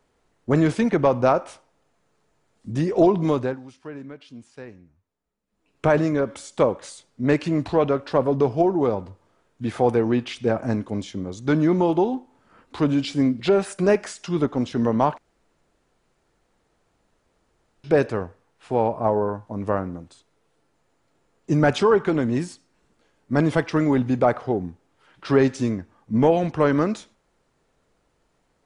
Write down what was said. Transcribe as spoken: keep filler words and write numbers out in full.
When you think about that, the old model was pretty much insane. Piling up stocks, making product travel the whole world before they reach their end consumers. The new model, producing just next to the consumer market, better for our environment. In mature economies, manufacturing will be back home, creating more employment,